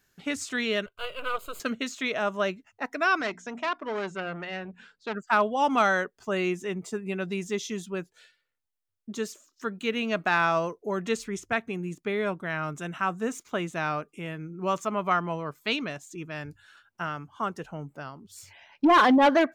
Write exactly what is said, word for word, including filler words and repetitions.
history and and also some history of like economics and capitalism and sort of how Walmart plays into, you know, these issues with just forgetting about or disrespecting these burial grounds, and how this plays out in, well, some of our more famous even um, haunted home films. Yeah, another